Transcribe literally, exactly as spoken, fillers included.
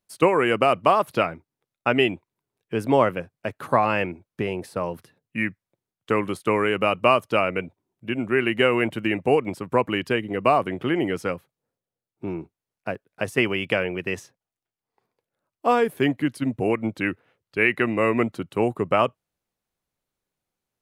story about bath time. I mean, it was more of a, a crime being solved. You told a story about bath time and didn't really go into the importance of properly taking a bath and cleaning yourself. Hmm, I, I see where you're going with this. I think it's important to take a moment to talk about